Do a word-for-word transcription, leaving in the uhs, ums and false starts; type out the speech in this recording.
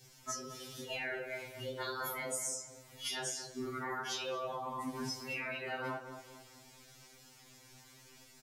To be here in the office, just marching along, there we go.